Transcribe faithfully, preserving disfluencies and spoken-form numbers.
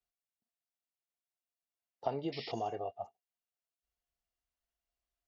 단기부터 말해봐봐.